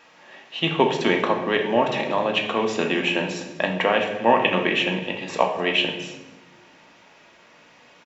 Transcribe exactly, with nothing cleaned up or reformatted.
He hopes to incorporate more technological solutions and drive more innovation in his operations.